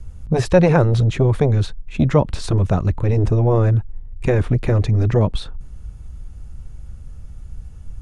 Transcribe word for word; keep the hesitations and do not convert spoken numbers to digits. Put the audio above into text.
With steady hands and sure fingers, she dropped some of that liquid into the wine, carefully counting the drops.